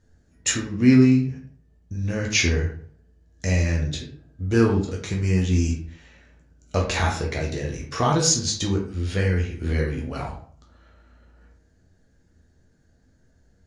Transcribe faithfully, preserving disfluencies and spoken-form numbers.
to really nurture and build a community of Catholic identity. Protestants do it very, very well.